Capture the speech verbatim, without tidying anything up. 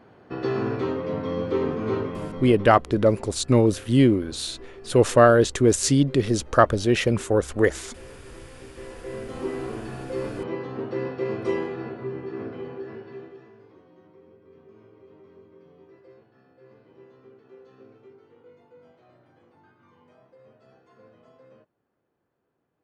We adopted Uncle Snow's views, so far as to accede to his proposition forthwith.